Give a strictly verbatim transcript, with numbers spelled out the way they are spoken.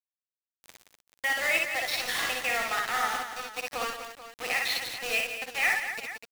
Another reason that she was sitting here on my arm is because we actually share the parents.